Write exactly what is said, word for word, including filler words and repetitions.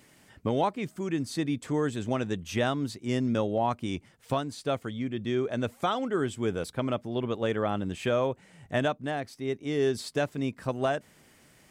Milwaukee Food and City Tours is one of the gems in Milwaukee. Fun stuff for you to do. And the founder is with us coming up a little bit later on in the show. And up next, it is Stephanie Collette.